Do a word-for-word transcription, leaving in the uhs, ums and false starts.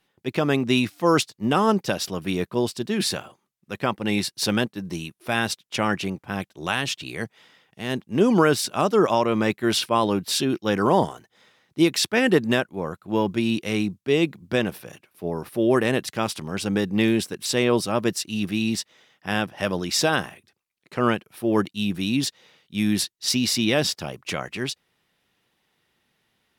becoming the first non-Tesla vehicles to do so. The companies cemented the fast-charging pact last year, and numerous other automakers followed suit later on. The expanded network will be a big benefit for Ford and its customers amid news that sales of its E Vs have heavily sagged. Current Ford E Vs use C C S-type chargers.